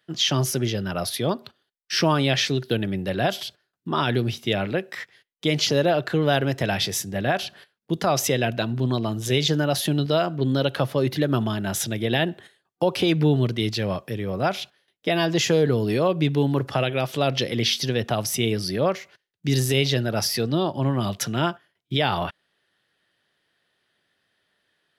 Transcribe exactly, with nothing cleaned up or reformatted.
şanslı bir jenerasyon. Şu an yaşlılık dönemindeler. Malum ihtiyarlık. Gençlere akıl verme telaşesindeler. Bu tavsiyelerden bunalan Z jenerasyonu da bunlara kafa ütüleme manasına gelen "Okey boomer" diye cevap veriyorlar. Genelde şöyle oluyor. Bir boomer paragraflarca eleştiri ve tavsiye yazıyor. Bir Z jenerasyonu onun altına "Ya